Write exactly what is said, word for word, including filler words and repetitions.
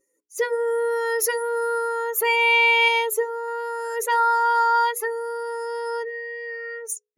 su su se su so su